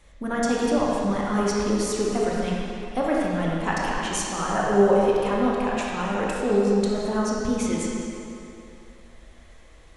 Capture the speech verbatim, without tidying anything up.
When I take it off, my eyes pierce through everything. Everything I look at catches fire, or if it cannot catch fire, it falls into a thousand pieces.